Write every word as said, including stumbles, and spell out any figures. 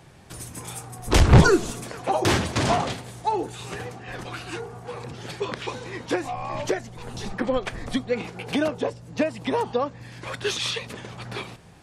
Jesse, Jesse, come on, get up, Jesse, Jesse, get up, dog. What the shit? What the?